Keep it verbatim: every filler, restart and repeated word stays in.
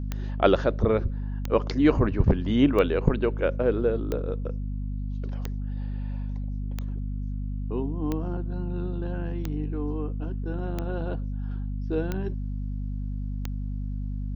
على خاطر وقت اللي يخرجوا في الليل ولا يخرجوا ك... ال... ال... وهذا الليل أتى